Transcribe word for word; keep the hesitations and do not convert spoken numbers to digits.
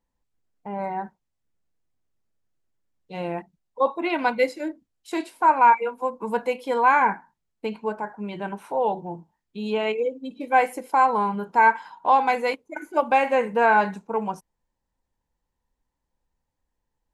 É, é. Ô, prima, deixa eu, deixa eu te falar, eu vou, eu vou ter que ir lá, tem que botar comida no fogo, e aí a gente vai se falando, tá? Ó, mas aí se eu souber da, da- de promoção,